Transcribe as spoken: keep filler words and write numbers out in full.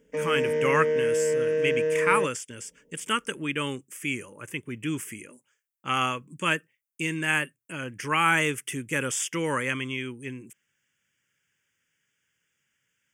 kind of darkness, uh, maybe callousness. It's not that we don't feel. I think we do feel. Uh, but in that uh, drive to get a story, I mean, you in